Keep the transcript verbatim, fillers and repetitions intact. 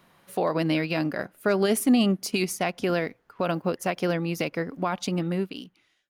for when they were younger, for listening to secular, quote unquote, secular music or watching a movie.